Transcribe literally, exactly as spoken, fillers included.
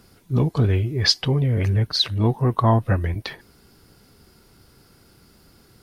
Locally, Estonia elects local government.